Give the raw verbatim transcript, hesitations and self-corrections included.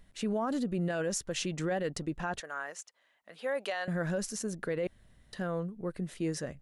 She wanted to be noticed, but she dreaded to be patronized. And here again, her hostess's grade A tone were confusing.